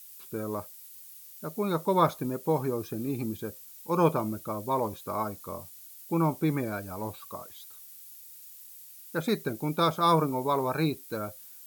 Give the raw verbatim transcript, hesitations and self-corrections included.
ja kuinka kovasti me pohjoisen ihmiset odotammekaan valoista aikaa, kun on pimeää ja loskaista. Ja sitten kun taas auringonvaloa riittää,